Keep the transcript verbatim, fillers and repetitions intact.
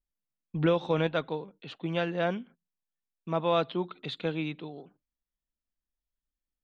Blog honetako eskuinaldean mapa batzuk eskegi ditugu.